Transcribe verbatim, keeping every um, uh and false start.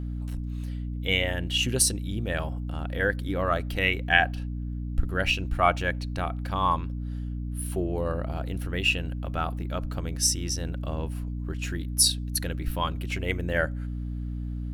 and shoot us an email, uh, Erik, E R I K, at progression project dot com for uh, information about the upcoming season of retreats. It's going to be fun. Get your name in there.